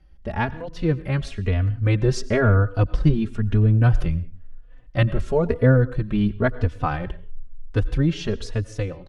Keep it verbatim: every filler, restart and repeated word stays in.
The Admiralty of Amsterdam made this error a plea for doing nothing, and before the error could be rectified, the three ships had sailed.